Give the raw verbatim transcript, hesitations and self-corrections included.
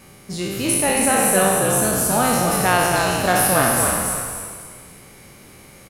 de fiscalização e sanções no caso de infrações.